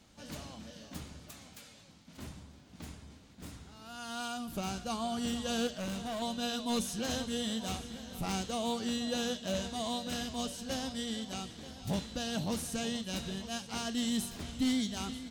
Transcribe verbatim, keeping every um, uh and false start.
فدایی امام مسلمینم، فدایی امام مسلمینم، حب حسین ابن علیست دینم.